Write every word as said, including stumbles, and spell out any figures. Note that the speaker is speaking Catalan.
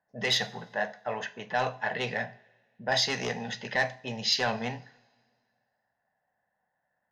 d'ésser portat a l'hospital a Riga, va ser diagnosticat inicialment